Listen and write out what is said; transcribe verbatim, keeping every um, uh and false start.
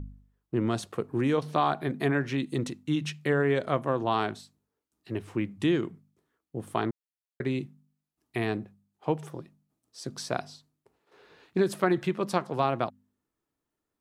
We must put real thought and energy into each area of our lives. And if we do, we'll find clarity and, hopefully, success. You know, it's funny, people talk a lot about